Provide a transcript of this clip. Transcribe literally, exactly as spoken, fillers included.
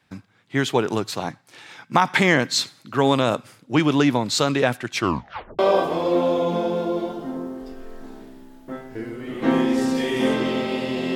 Here's what it looks like. My parents, growing up, we would leave on Sunday after church.